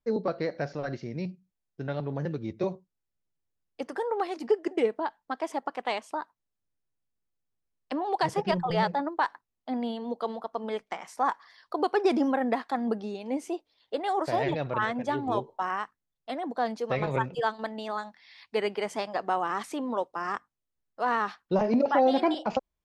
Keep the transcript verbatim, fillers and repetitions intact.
Ibu pakai Tesla di sini, sedangkan rumahnya begitu. Itu kan rumahnya juga gede, Pak. Makanya saya pakai Tesla. Emang muka ya, saya kayak rumahnya... kelihatan, Pak? Ini muka-muka pemilik Tesla. Kok Bapak jadi merendahkan begini sih? Ini urusannya panjang loh, Pak. Ini bukan cuma masalah tilang-menilang gara-gara saya nggak bawa SIM loh, Pak. Wah. Lah ini masalahnya kan asal